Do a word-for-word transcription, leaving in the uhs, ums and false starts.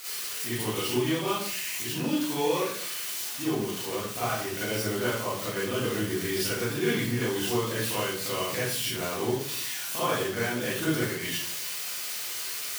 Itt volt a stúdióban, és múltkor, jó múltkor, pár héttel ezelőtt elkaptam egy nagyon rövid részletet, egy rövid videó is volt egyfajta kesztyűcsináló, amelyben egy közlekedés